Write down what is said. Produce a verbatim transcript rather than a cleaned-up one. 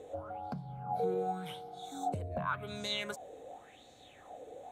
And I remember